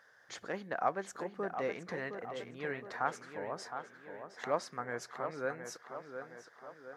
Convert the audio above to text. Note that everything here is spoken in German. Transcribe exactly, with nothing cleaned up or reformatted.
Entsprechende Arbeitsgruppe der Internet Engineering Task Force schloss mangels Konsens